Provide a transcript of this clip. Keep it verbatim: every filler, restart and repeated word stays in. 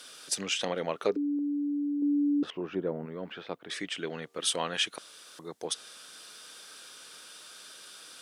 Nu știu ce am remarcat slujirea unui om și sacrificiile unei persoane și că post